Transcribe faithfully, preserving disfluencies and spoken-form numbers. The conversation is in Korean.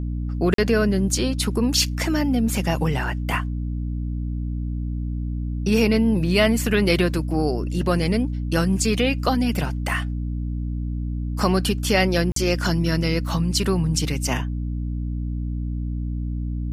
오래되었는지 조금 시큼한 냄새가 올라왔다. 이해는 미안수를 내려두고 이번에는 연지를 꺼내 들었다. 거무튀튀한 연지의 겉면을 검지로 문지르자